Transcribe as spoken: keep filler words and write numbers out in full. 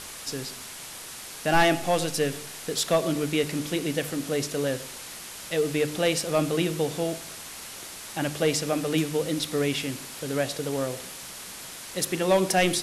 then I am positive that Scotland would be a completely different place to live. It would be a place of unbelievable hope and a place of unbelievable inspiration for the rest of the world. It's been a long time